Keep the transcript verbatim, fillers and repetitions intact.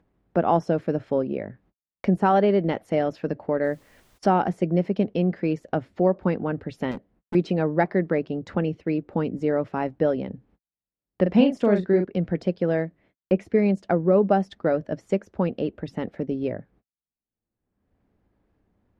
but also for the full year. Consolidated net sales for the quarter saw a significant increase of four point one percent, reaching a record-breaking twenty-three point zero five billion dollars. The paint stores group in particular experienced a robust growth of six point eight percent for the year.